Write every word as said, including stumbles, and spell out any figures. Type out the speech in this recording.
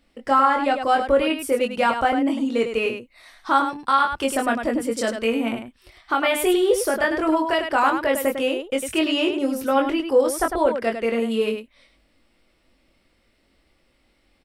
سرکار یا کارپوریٹ سے وگیاپن نہیں لیتے، ہم آپ کے سمرتھن سے چلتے ہیں۔ ہم ایسے ہی سوتنتر ہو کر کام کر سکے، اس کے لیے نیوز لانڈری کو سپورٹ کرتے رہیے۔